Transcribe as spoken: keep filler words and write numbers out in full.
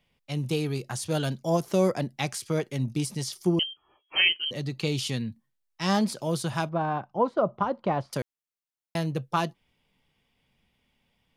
and dairy, as well an author, an expert in business, food, education, and also have a also a podcaster. And the pod